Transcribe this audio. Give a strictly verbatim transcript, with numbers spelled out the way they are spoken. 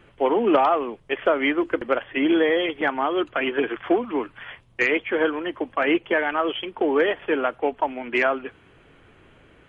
Por un lado, es sabido que Brasil es llamado el país del fútbol. De hecho, es el único país que ha ganado cinco veces la Copa Mundial de